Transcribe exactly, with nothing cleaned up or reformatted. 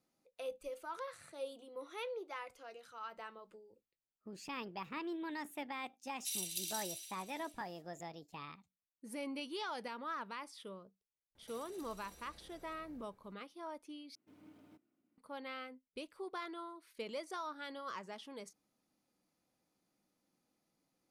اتفاق خیلی مهمی در تاریخ آدما بود. هوشنگ به همین مناسبت جشن زیبای سده را پایه‌گذاری کرد. زندگی آدما عوض شد چون موفق شدن با کمک آتیش کنن بکوبن و فلز آهن و ازشون است...